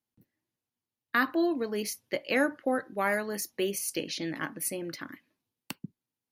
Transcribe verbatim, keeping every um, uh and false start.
Apple released the Airport Wireless Base Station at the same time.